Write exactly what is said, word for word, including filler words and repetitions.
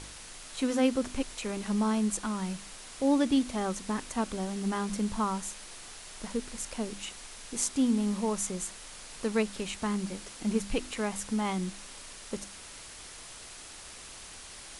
She was able to picture in her mind's eye all the details of that tableau in the mountain pass, the hopeless coach, the steaming horses, the rakish bandit and his picturesque men, but